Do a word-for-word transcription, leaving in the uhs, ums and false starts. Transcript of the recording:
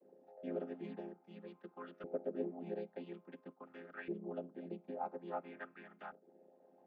இவரது வீடு தீ வைத்து கொளுத்தப்பட்டது. உயிரை கையில் பிடித்துக் கொண்டு ரயில் மூலம் டெல்லிக்கு அகதியாக இடம்பெயர்ந்தார்.